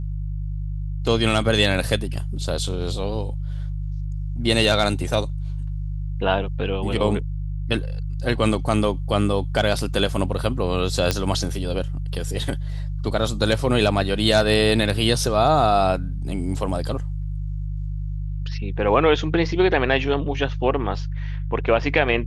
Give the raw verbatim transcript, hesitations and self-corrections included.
Todo tiene una pérdida energética. O sea, eso, eso viene ya garantizado. Claro, pero bueno, Yo, el, el cuando, cuando, cuando cargas el teléfono, por ejemplo, o sea, es lo más sencillo de ver. Quiero decir, tú cargas tu teléfono y la mayoría de energía se va a- en forma de calor. sí, pero bueno, es un principio que también ayuda en muchas formas, porque básicamente